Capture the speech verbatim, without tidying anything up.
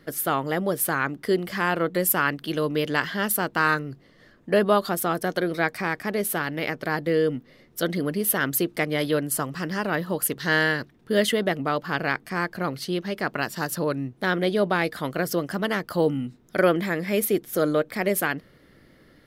หมวดสองและหมวดสามขึ้นค่ารถโดยสารกิโลเมตรละห้าสตางค์โดยบขส.จะตรึงราคาค่าโดยสารในอัตราเดิมจนถึงวันที่สามสิบกันยายนสองพันห้าร้อยหกสิบห้าเพื่อช่วยแบ่งเบาภาระค่าครองชีพให้กับประชาชนตามนโยบายของกระทรวงคมนาคมรวมทั้งให้สิทธิ์ส่วนลดค่าโดยสาร